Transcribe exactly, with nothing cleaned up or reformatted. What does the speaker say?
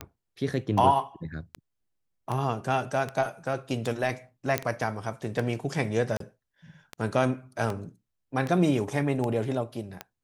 พี่เคยกินอ๋อบุฟเฟ่ต์ไหมครับอ๋อก็ก็ก็ก็กินจนแลกแลกประจำอะครับถึงจะมีคู่แข่งเยอะแต่มันก็เออมันก็มีอยู่แค่เมนูเดียวที่เรากินอ่ะ